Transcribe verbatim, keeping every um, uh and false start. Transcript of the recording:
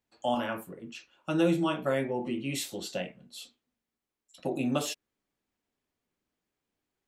on average, and those might very well be useful statements. But we must